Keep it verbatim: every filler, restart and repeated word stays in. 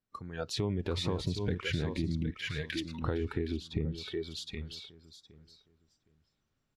Kombination mit der Source Inspection ergeben die K I O K-Systems.